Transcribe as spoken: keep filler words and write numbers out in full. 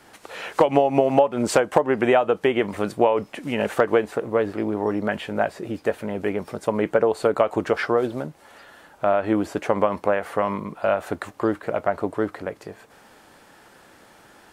got more and more modern. So probably the other big influence, well, you know, Fred Wesley, we've already mentioned that. So he's definitely a big influence on me, but also a guy called Josh Roseman, uh, who was the trombone player from uh, for Groove, a band called Groove Collective.